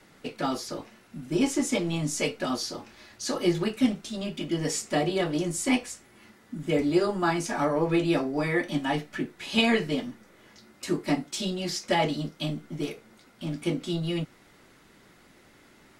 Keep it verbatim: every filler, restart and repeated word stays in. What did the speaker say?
Also, this is an insect also. So as we continue to do the study of insects, their little minds are already aware, and I've prepared them to continue studying and, and continuing.